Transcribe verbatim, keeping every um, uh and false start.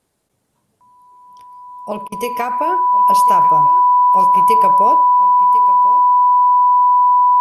El qui té capa, es tapa; el qui té capot,